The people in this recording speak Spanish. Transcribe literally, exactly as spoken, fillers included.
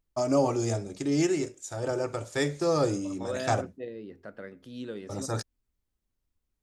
No, no boludeando. Quiero ir y saber hablar perfecto Por y manejar. moverte y estar tranquilo y encima Conocer.